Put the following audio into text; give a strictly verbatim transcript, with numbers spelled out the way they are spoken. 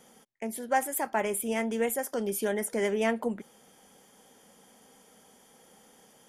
En sus bases aparecían diversas condiciones que debían cumplir.